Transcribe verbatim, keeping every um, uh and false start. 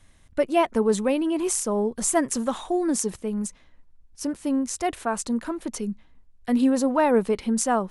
But yet there was reigning in his soul a sense of the wholeness of things, something steadfast and comforting, and he was aware of it himself.